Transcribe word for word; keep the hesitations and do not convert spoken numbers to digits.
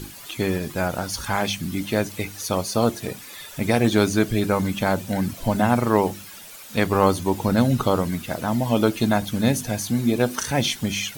که در از خشم یکی از احساساته، اگر اجازه پیدا میکرد اون هنر رو ابراز بکنه اون کارو میکرد، اما حالا که نتونست تصمیم گرفت خشمش